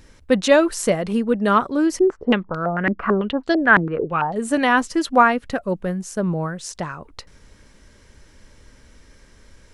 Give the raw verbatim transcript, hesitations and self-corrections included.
But Joe said he would not lose his temper on account of the night it was, and asked his wife to open some more stout.